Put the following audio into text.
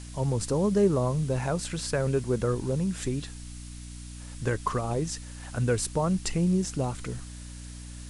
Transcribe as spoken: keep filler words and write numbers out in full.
Almost all day long the house resounded with their running feet, their cries, and their spontaneous laughter.